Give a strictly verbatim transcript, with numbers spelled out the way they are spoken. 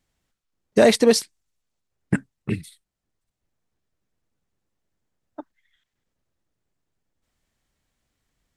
Ya işte mes